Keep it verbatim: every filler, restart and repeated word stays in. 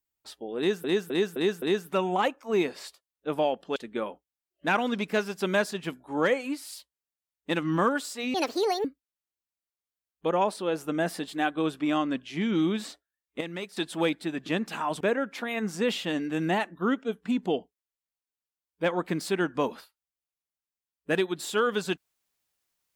gospel. It is, it is, it is, it is, it is the likeliest of all places to go. Not only because it's a message of grace and of mercy and of healing, but also as the message now goes beyond the Jews and makes its way to the Gentiles. Better transition than that group of people that were considered both. That it would serve as a